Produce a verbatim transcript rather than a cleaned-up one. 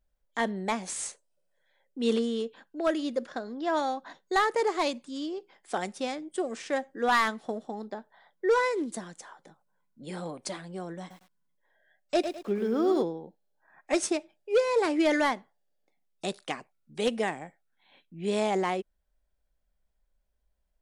a mess。 米莉、茉莉的朋友拉带的海迪房间总是乱哄哄的，乱糟糟的，又脏又乱。It grew， 而且越来越乱。It got bigger， 越来